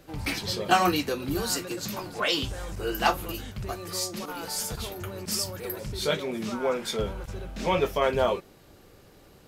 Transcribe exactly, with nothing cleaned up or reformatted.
Not only the music is great, lovely, but the studio is such a great spirit. Secondly, we wanted to we wanted to find out